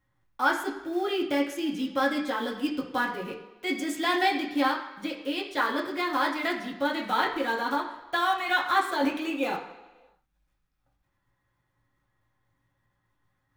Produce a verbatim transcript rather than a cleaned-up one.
अस पूरी टैक्सी जीपा दे चालक गी तुप्पा 'रदे हे ते जिसलै में दिक्खेआ जे एह् चालक गै हा जेह्ड़ा जीपा दे बाह्‌र फिरा दा हा तां मेरा हासा निकली गेआ।